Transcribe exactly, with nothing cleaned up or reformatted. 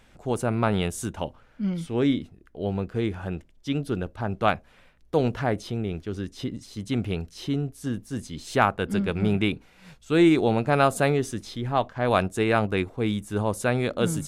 扩散蔓延势头，嗯，所以我们可以很精准的判断，动态清零就是习近平亲自自己下的这个命令。嗯，所以我们看到三月十七号开完这样的会议之后，三月二十